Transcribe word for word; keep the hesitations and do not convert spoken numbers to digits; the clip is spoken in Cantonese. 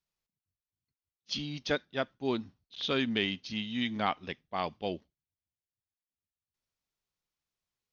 資質一般，雖未至於壓力爆煲